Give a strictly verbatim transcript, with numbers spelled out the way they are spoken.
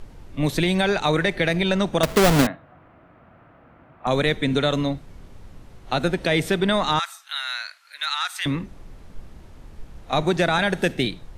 മുസ്ലിങ്ങൾ അവരുടെ കിടങ്ങിൽ നിന്ന് പുറത്തു വന്ന് അവരെ പിന്തുടർന്നു. അതത് കൈസബിനോ ആസിം അബു ജറാനടുത്തെത്തി.